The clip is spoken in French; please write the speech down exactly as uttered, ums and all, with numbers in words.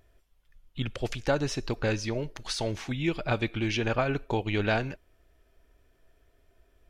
Il profita de cette occasion pour s'enfuir avec le général Coriolan.